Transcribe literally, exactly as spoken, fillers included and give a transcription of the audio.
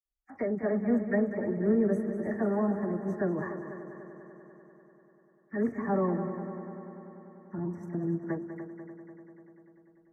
انت رجلوك بنت تقبلوني بس في الاخر ماما ما خلتنيش لوحدي. حبيبتي حرام حرام تشتغلي بجد.